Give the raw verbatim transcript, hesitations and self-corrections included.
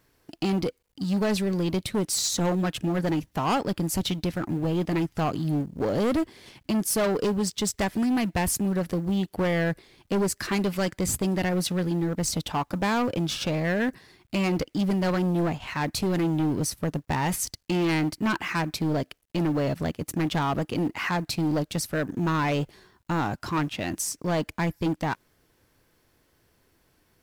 and you guys related to it so much more than I thought, like in such a different way than I thought you would. And so it was just definitely my best mood of the week, where it was kind of like this thing that I was really nervous to talk about and share. And even though I knew I had to, and I knew it was for the best, and not had to like in a way of like it's my job, like and had to like just for my uh conscience, like I think that